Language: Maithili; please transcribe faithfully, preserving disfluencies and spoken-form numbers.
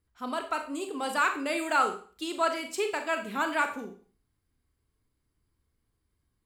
हमर पत्नीक मजाक नहि उड़ाउ। की बजैत छी तकर ध्यान राखू।